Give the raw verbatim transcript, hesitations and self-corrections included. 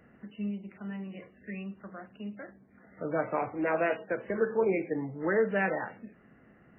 opportunity to come in and get screened for breast cancer. Oh, that's awesome. Now, that's September twenty-eighth, and where's that at?